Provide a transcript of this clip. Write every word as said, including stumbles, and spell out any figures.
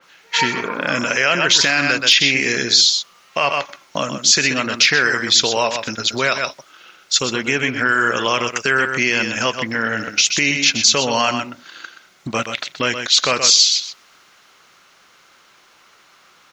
She, and I understand that she is up on sitting on a chair every so often as well. So they're giving her a lot of therapy and helping her in her speech and so on. But like Scott's